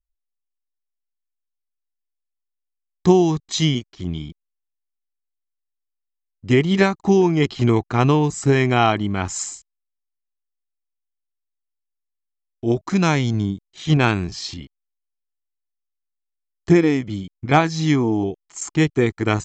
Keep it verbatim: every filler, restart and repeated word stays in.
当地域にゲリラ攻撃の可能性があります。屋内に避難し、テレビ、ラジオをつけてください。